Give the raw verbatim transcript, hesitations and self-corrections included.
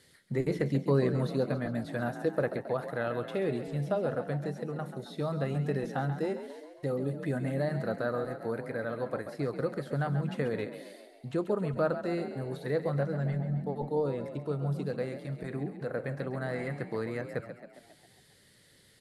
de ese tipo de música que me mencionaste para que puedas crear algo chévere. Y quién sabe, de repente ser una fusión de ahí interesante, te vuelves pionera en tratar de poder crear algo parecido. Creo que suena muy chévere. Yo por mi parte me gustaría contarte también un poco el tipo de música que hay aquí en Perú. De repente alguna de ellas te podría hacer